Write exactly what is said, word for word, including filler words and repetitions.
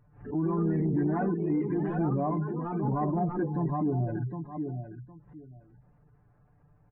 Hollande méridionale et Haute-Savoie, Brabant septentrional.